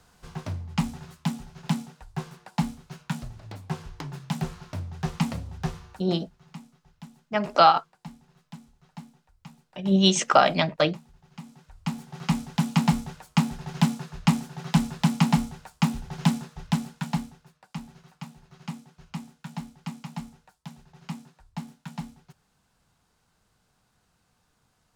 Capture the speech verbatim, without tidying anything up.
いい。なんか、あれですか、なんかい、